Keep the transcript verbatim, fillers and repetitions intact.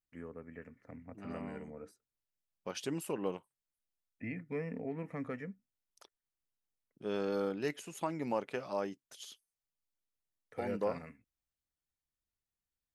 diyor olabilirim. Tam hatırlamıyorum Hmm. orası. Başlayayım mı soruları? İyi, ben- olur kankacığım. Ee, Lexus hangi markaya aittir? Honda, Toyota'nın.